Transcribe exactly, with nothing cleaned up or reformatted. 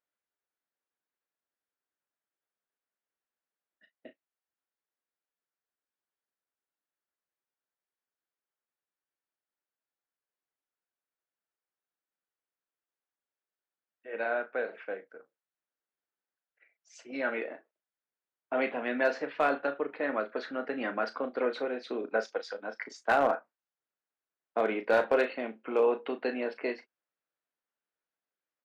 Era perfecto. Sí, a mí, a mí también me hace falta porque además pues uno tenía más control sobre su, las personas que estaban. Ahorita, por ejemplo, tú tenías que